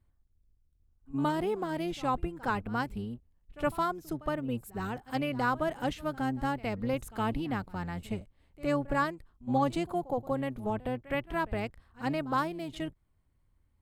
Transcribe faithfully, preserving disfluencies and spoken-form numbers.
મારે મારે શોપિંગ કાર્ટમાંથી ટ્રૂફાર્મ સુપર મિક્સ દાળ અને ડાબર અશ્વગંધા ટેબ્લેટ્સ કાઢી નાખવાના છે. તે ઉપરાંત મોજેકો કોકોનટ વોટર ટેટ્રાપેક અને બાય નેચર